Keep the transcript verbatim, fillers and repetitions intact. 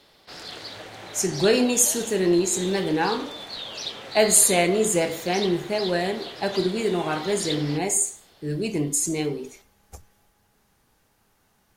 Seg wayen i ssutren yiselmaden-a, ad sɛen izerfan, mtawan akked wid n uɣerbaz alemmas d wid n tesnawit.